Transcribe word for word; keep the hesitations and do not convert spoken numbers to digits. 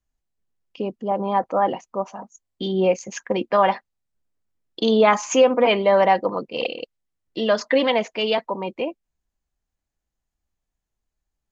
que planea todas las cosas y es escritora. Y ella siempre logra como que los crímenes que ella comete